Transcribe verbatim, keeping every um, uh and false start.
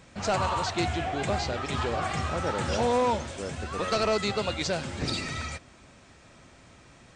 Sana naka-schedule bukas, sabi ni Joa. Ah, talaga? Oo. Punta ka raw dito mag-isa.